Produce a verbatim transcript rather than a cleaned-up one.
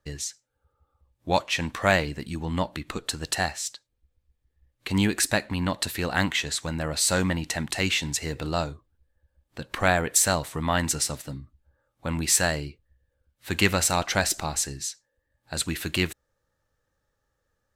is, "Watch and pray that you will not be put to the test." Can you expect me not to feel anxious when there are so many temptations here below, that prayer itself reminds us of them, when we say, "Forgive us our trespasses, as we forgive